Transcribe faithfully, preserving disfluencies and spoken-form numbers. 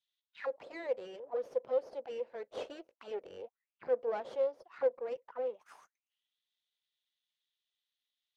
Her purity was supposed to be her chief beauty, her blushes her great grace.